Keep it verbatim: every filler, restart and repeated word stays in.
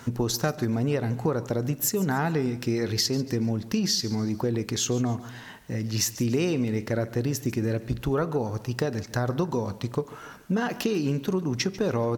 impostato in maniera ancora tradizionale, che risente moltissimo di quelle che sono eh, gli stilemi, le caratteristiche della pittura gotica, del tardo gotico, ma che introduce però